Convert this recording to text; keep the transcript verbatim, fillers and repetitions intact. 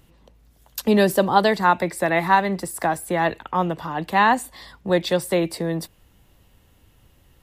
you know, some other topics that I haven't discussed yet on the podcast, which you'll stay tuned